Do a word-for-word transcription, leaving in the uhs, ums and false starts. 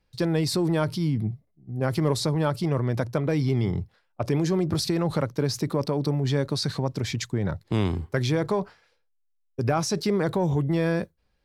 prostě nejsou v nějaký, v nějakém rozsahu nějaký normy, tak tam dají jiný. A ty můžou mít prostě jinou charakteristiku a to auto může jako se chovat trošičku jinak. Hmm. Takže jako dá se tím jako hodně